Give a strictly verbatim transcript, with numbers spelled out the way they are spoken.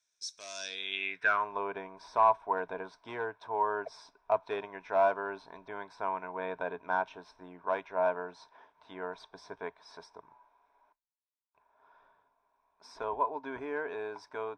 by downloading software that is geared towards updating your drivers and doing so in a way that it matches the right drivers to your specific system. So what we'll do here is go